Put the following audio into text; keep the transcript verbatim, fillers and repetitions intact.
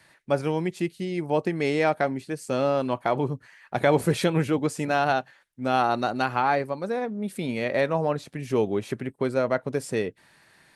Mas eu não vou mentir que volta e meia eu acabo me estressando, acabo, acabo fechando o jogo assim na, na, na, na raiva. Mas é, enfim, é, é normal nesse tipo de jogo. Esse tipo de coisa vai acontecer.